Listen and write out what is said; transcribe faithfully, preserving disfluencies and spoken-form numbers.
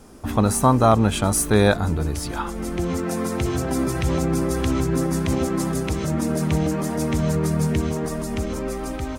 افغانستان در نشست اندونزیا.